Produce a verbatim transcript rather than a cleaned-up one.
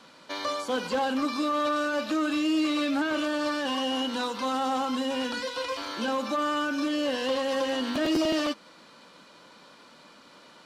صجار مقدوري مهرة نوبامن نوبامن